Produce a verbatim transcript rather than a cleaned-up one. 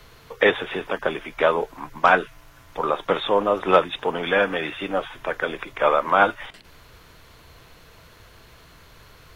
ese sí está calificado mal por las personas, la disponibilidad de medicinas está calificada mal.